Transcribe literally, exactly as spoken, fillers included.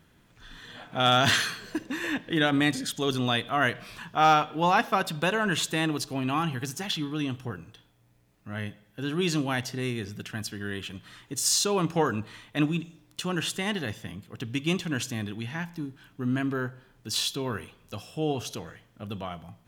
Uh, you know, a mantis explodes in light. All right. Uh, well, I thought to better understand what's going on here, because it's actually really important, right? There's a reason why today is the Transfiguration. It's so important. And we, to understand it, I think, or to begin to understand it, we have to remember the story, the whole story of the Bible.